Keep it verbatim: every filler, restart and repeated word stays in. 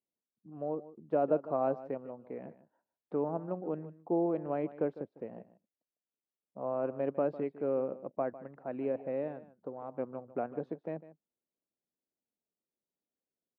मो ज़्यादा खास थे हम लोग के हैं, तो हम लोग उनको इनवाइट कर सकते हैं। और मेरे पास एक अपार्टमेंट खाली है, तो वहाँ पे हम लोग प्लान कर सकते हैं।